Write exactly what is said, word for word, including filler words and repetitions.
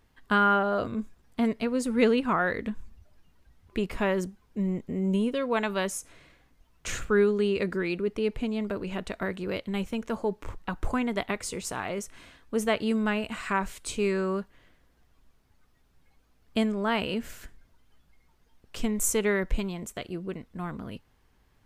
Um, and it was really hard because n- neither one of us truly agreed with the opinion, but we had to argue it. And I think the whole p- a point of the exercise was that you might have to, in life, consider opinions that you wouldn't normally.